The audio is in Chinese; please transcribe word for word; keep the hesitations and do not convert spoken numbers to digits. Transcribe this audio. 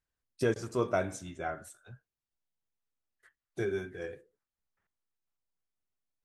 就是做单机这样子。对对对。